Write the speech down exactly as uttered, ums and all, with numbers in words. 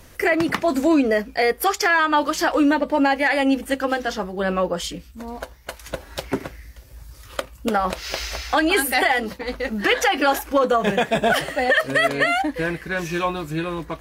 Kremik podwójny. Co chciała Małgosia ujma, bo pomawia, a ja nie widzę komentarza w ogóle Małgosi. No. No. On jest ten. Byczek rozpłodowy. Ten krem zielony w zieloną